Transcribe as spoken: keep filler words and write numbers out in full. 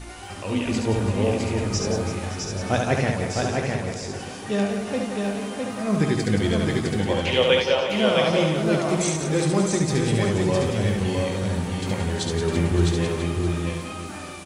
Oh yeah. He's working the I, I can't wait. I, I can't wait. Yeah, I, yeah, I don't think it's going to be that. I think it's going to be that. You don't think so? No, I mean, like, I mean, there's one thing taking it love, and twenty years later, we were